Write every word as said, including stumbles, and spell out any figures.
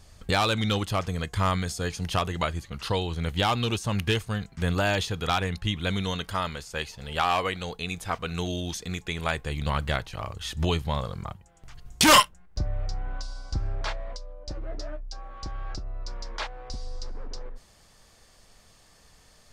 Y'all let me know what y'all think in the comment section. What y'all think about these controls. And if y'all notice something different than last year that I didn't peep, let me know in the comment section. And y'all already know any type of news, anything like that, you know I got y'all. It's your boy Von Lil Moutty. Jump!